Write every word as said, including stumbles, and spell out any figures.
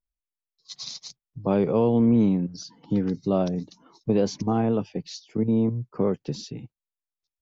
"By all means," he replied, with a smile of extreme courtesy.